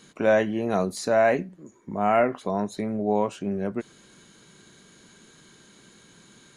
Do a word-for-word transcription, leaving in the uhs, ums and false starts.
Playing outside marked something was in every